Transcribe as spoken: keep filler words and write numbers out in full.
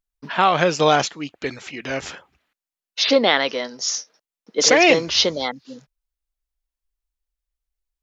How has the last week been for you, Dev? Shenanigans. It Same. has been shenanigans.